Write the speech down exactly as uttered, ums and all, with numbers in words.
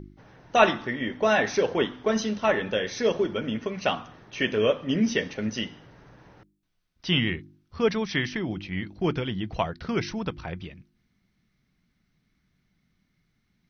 大力培育关爱社会、关心他人的社会文明风尚，取得明显成绩。近日，贺州市税务局获得了一块特殊的牌匾。